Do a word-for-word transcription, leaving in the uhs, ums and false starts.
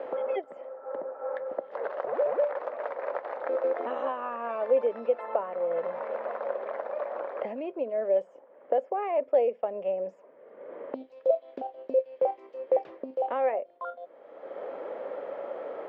Ah, we didn't get spotted. That made me nervous. That's why I play fun games. All right.